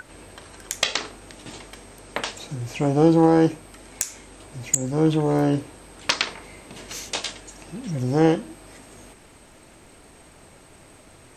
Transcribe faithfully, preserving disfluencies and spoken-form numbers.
So we throw those away, we throw those away, get rid of that.